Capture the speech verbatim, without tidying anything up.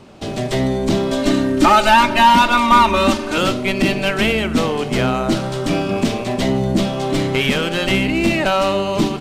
'Cause I got a mama cooking in the railroad yard. Yodelity-o.